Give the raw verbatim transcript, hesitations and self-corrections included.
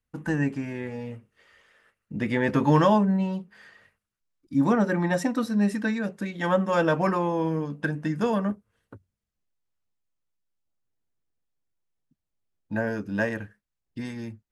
de que, de que me tocó un ovni. Y bueno, terminé así, entonces necesito ayuda. Estoy llamando al Apolo treinta y dos, ¿no? Nave Outlier. ¿Qué?